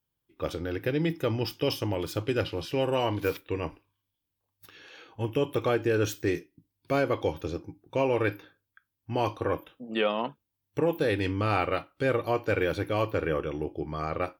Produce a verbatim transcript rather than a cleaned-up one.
Eli niin mitkä musta tuossa mallissa pitäisi olla silloin raamitettuna. On totta kai tietysti päiväkohtaiset kalorit, makrot, Joo. proteiinin määrä per ateria sekä aterioiden lukumäärä